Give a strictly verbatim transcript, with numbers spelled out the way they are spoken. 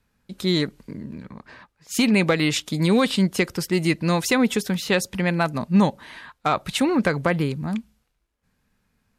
Такие сильные болельщики, не очень те, кто следит, но все мы чувствуем сейчас примерно одно. Но а почему мы так болеем, а?